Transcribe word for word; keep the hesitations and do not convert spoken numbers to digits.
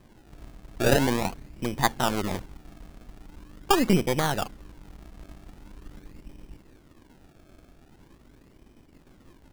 แล้วมึงอ่ะมึงพักตามกูไหมต้องสนุกมากอ่ะ